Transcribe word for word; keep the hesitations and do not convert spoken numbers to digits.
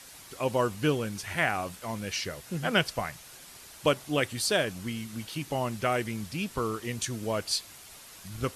of our villains have on this show. Mm-hmm. And that's fine. But like you said, we, we keep on diving deeper into what the